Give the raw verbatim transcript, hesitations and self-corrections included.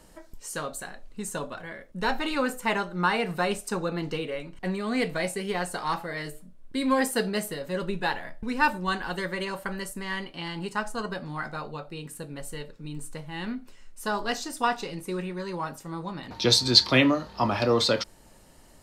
So upset. He's so butthurt. That video was titled, My Advice to Women Dating, and the only advice that he has to offer is, be more submissive, it'll be better. We have one other video from this man, and he talks a little bit more about what being submissive means to him. So let's just watch it and see what he really wants from a woman. Just a disclaimer, I'm a heterosexual.